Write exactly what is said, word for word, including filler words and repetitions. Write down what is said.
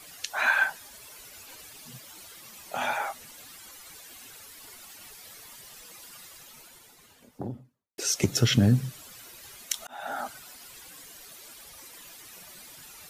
Das geht so schnell.